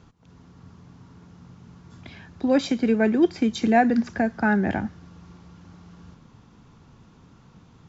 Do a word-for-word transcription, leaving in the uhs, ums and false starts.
Площадь Революции, Челябинская камера.